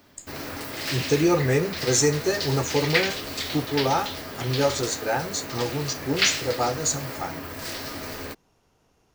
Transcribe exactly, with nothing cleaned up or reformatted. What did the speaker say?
Interiorment presenta una forma cupular amb lloses grans, en alguns punts travades amb fang.